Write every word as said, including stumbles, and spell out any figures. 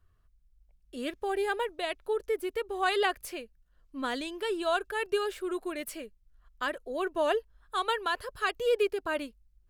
এরপরে আমার ব্যাট করতে যেতে ভয় লাগছে। মালিঙ্গা ইয়র্কার দেওয়া শুরু করেছে আর ওর বল আমার মাথা ফাটিয়ে দিতে পারে।